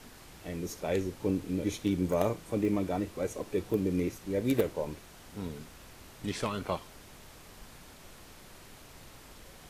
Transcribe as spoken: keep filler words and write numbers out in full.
eines Reisekunden geschrieben war, von dem man gar nicht weiß, ob der Kunde im nächsten Jahr wiederkommt. Hm. Nicht so einfach.